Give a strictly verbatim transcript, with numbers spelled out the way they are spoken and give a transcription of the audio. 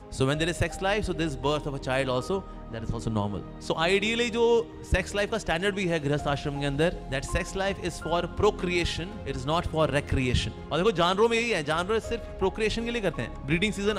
So when there is sex life, so there is birth of a child also, that is also normal. So ideally जो sex life का standard भी है गृहस्थ आश्रम के अंदर, that sex life is for procreation, it is not for recreation. और देखो जानवरों में यही है, जानवर सिर्फ procreation के लिए करते हैं. Breeding season